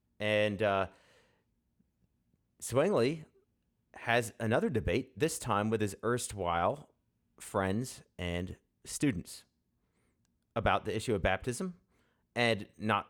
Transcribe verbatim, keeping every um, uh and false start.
And uh, Zwingli has another debate, this time with his erstwhile friends and students, about the issue of baptism, and not